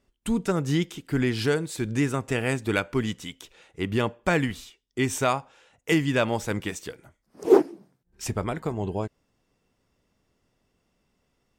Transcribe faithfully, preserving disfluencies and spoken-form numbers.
Tout indique que les jeunes se désintéressent de la politique. Eh bien, pas lui. Et ça, évidemment, ça me questionne. C'est pas mal comme endroit.